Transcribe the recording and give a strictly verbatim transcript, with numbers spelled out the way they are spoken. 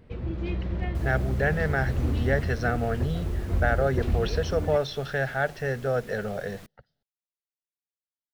نبودن محدودیت زمانی برای پرسش و پاسخ هر تعداد ارائه